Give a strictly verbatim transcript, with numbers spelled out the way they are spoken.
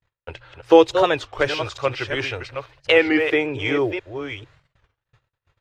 Thoughts, comments, questions, contributions, anything you